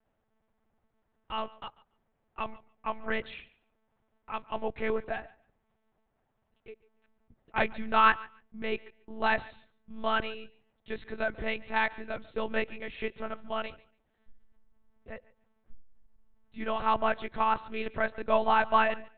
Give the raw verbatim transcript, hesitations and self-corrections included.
I'm, I'm, I'm rich. I'm, I'm okay with that. I do not make less money just because I'm paying taxes. I'm still making a shit ton of money. Do you know how much it costs me to press the go live button?